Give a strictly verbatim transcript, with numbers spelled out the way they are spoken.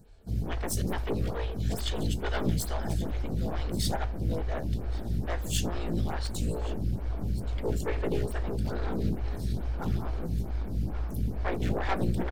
So nothing in your brain has changed, but I still have everything going set up in the way that I've shown you in the last two, two or three videos, I think. Um, um, right, we're having kind